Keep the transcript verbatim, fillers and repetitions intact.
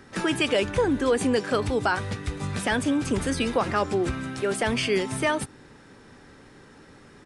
推荐给更多新的客户吧。详情请咨询广告部，邮箱是 sales。